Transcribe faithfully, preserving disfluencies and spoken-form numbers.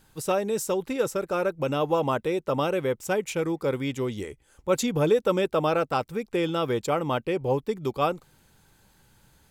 વ્યવસાયને સૌથી અસરકારક બનાવવા માટે તમારે વેબસાઇટ શરૂ કરવી જોઈએ, પછી ભલે તમે તમારા તાત્ત્વિક તેલના વેચાણ માટે ભૌતિક દુકાન